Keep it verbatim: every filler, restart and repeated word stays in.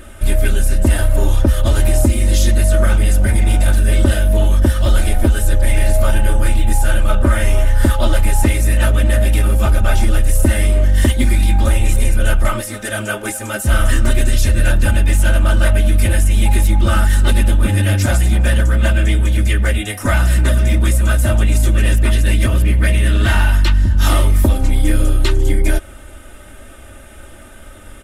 can feel is a devil. All I can see, the shit that's around me is bringing me down to their level. All I can feel is the pain that is finding a way deep inside of my brain. All I can say is that I would never give a fuck about you like the same. You can keep playing these games, but I promise you that I'm not wasting my time. Look at the shit that I've done up inside of my life, but you cannot see it cause you blind. Look at the way that I try, so you better remember me when you get ready to cry. Never be wasting my time with these stupid ass bitches, they always be ready to lie. Oh, fuck me up, you got